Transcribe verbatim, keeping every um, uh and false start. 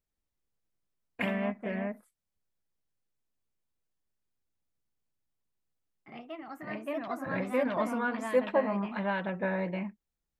Evet, evet. Öyle mi? O zaman biz Öyle mi? O yapalım zaman biz ara ara yapalım böyle. ara ara böyle.